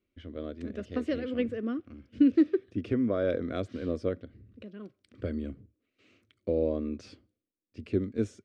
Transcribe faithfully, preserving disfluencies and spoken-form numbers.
Schon bei Nadine. Das passiert ja übrigens immer. Die Kim war ja im ersten Inner Circle. Genau. Bei mir. Und die Kim ist